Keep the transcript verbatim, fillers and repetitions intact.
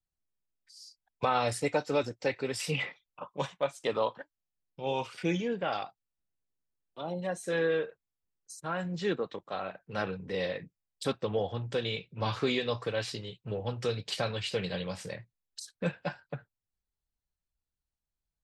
まあ、生活は絶対苦しいと思いますけど、もう冬がマイナスさんじゅうどとかなるんで、ちょっともう本当に真冬の暮らしに、もう本当に北の人になりますね。